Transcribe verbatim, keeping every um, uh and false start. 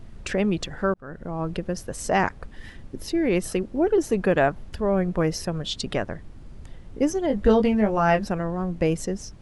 Train me to Herbert, or I'll give us the sack. But seriously, what is the good of throwing boys so much together? Isn't it building their lives on a wrong basis?